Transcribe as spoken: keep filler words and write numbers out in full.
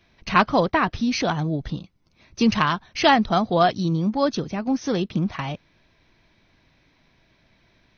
查扣大批涉案物品。经查，涉案团伙以宁波九家公司为平台，